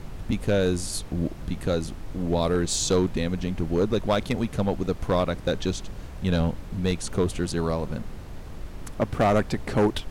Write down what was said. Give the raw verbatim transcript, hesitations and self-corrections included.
because because water is so damaging to wood? Like, why can't we come up with a product that just, you know, makes coasters irrelevant? A product to coat